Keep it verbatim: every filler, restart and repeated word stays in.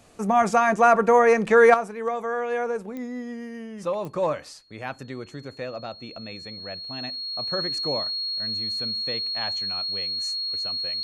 Mars Science Laboratory and Curiosity rover earlier this week. So of course, we have to do a truth or fail about the amazing red planet. A perfect score earns you some fake astronaut wings or something.